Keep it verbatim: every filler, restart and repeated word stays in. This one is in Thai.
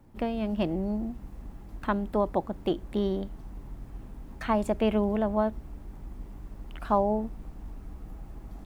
ก็ยังเห็นทำตัวปกติดีใครจะไปรู้แล้วว่าเขา